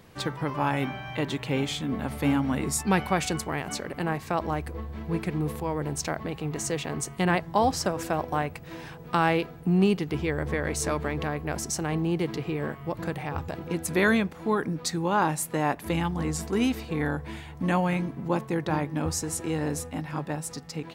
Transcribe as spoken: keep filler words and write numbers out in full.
to provide education of families. My questions were answered, and I felt like we could move forward and start making decisions. And I also felt like I needed to hear a very sobering diagnosis, and I needed to hear what could happen. It's very important to us that families leave here knowing what their diagnosis is and how best to take